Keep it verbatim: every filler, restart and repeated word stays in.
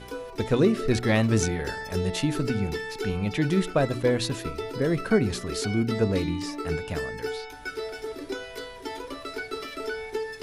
The Caliph, his Grand Vizier, and the chief of the eunuchs, being introduced by the fair Safie, very courteously saluted the ladies and the calendars.